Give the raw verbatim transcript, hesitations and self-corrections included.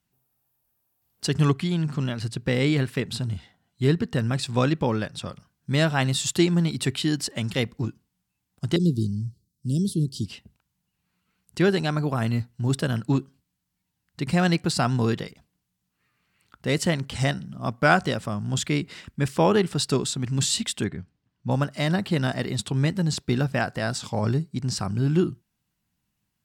Teknologien kunne altså tilbage i halvfemserne hjælpe Danmarks volleyballlandshold med at regne systemerne i Tyrkiets angreb ud, og dermed vinde, nærmest uden at kigge. Det var dengang, man kunne regne modstanderen ud. Det kan man ikke på samme måde i dag. Dataen kan og bør derfor måske med fordel forstås som et musikstykke, hvor man anerkender, at instrumenterne spiller hver deres rolle i den samlede lyd.